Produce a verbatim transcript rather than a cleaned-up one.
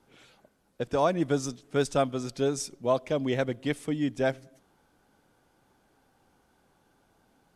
If there are any visit, first-time visitors, welcome. We have a gift for you. Daph-